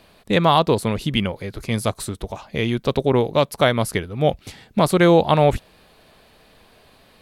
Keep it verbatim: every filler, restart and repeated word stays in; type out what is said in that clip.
で、まあ、あとその日々の、えー、と検索数とか、えー、いったところが使えますけれども、まあ、それを、あの、